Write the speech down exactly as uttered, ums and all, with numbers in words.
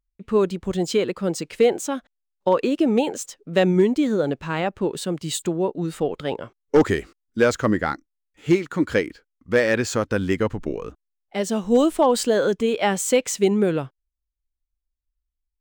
på de potentielle konsekvenser, og ikke mindst, hvad myndighederne peger på som de store udfordringer. Okay, lad os komme i gang. Helt konkret, hvad er det så, der ligger på bordet? Altså hovedforslaget, det er seks vindmøller.